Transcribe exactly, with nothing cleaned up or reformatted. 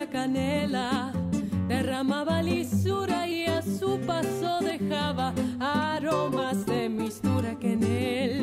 canela, derramaba lisura y a su paso dejaba aromas de mistura que en él